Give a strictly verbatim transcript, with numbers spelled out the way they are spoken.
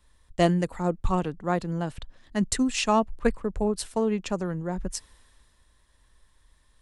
Then the crowd parted right and left, and two sharp, quick reports followed each other in rapid